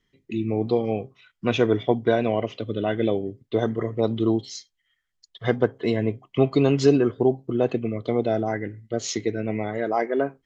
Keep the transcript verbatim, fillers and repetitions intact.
الموضوع ماشي بالحب يعني، وعرفت اخد العجلة وكنت بحب اروح بيها الدروس. كنت بحب أت- يعني كنت ممكن انزل الخروج كلها تبقى معتمدة على العجلة، بس كده انا معايا العجلة